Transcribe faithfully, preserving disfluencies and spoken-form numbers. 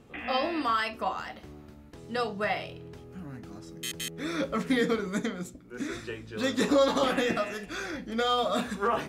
Oh my god. No way. Ryan Gosling. I forget what his name is. This is Jake Gyllenhaal. Jake Gyllenhaal. I was like, you know. Ryan